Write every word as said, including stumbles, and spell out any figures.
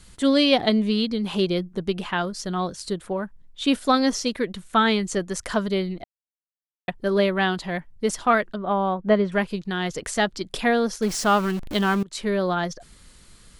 Julia envied and hated the big house and all it stood for. She flung a secret defiance at this coveted that lay around her, this heart of all that is recognized, accepted, carelessly sovereign in our materialized